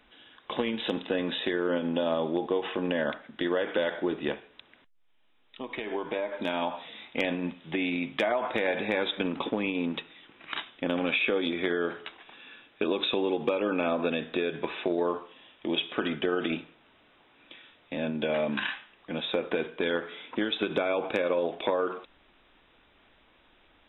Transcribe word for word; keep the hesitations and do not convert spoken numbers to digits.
clean some things here, and uh, we'll go from there. Be right back with you. Okay, we're back now, and the dial pad has been cleaned, and I'm going to show you here. It looks a little better now than it did before. It was pretty dirty, and um, I'm going to set that there. Here's the dial pad all apart.